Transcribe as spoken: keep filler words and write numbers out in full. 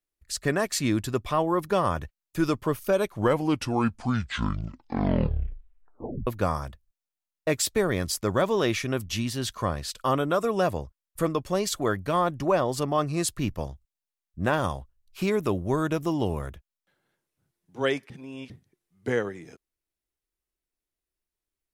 connects you to the power of God through the prophetic revelatory preaching of God. Experience the revelation of Jesus Christ on another level from the place where God dwells among His people. Now, hear the word of the Lord. Break knee burial.